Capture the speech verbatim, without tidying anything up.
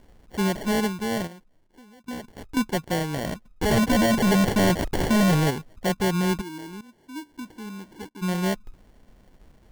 He had heard of girls who would not speak of their love, but entered into themselves eternally, that there may be many a sleep between the kissing of lips.